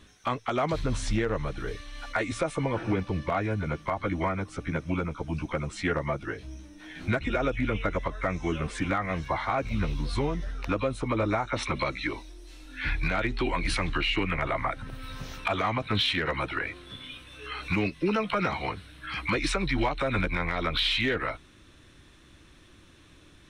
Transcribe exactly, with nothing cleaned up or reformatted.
Ang alamat ng Sierra Madre ay isa sa mga kwentong bayan na nagpapaliwanag sa pinagmulan ng kabundukan ng Sierra Madre. Nakilala bilang tagapagtanggol ng silangang bahagi ng Luzon laban sa malalakas na bagyo. Narito ang isang bersyon ng alamat. Alamat ng Sierra Madre. Noong unang panahon, may isang diwata na nagngangalang Sierra